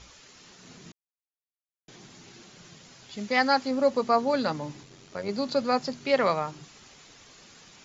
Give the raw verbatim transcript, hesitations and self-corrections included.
Чемпионат Европы по вольному поведутся двадцать первого.